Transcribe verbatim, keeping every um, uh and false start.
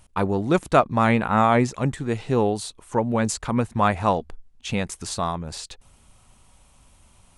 I will lift up mine eyes unto the hills, from whence cometh my help, chants the psalmist.